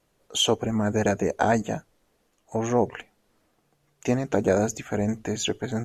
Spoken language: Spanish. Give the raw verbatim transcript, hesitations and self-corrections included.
sobre madera de haya o roble, tiene talladas diferentes representaciones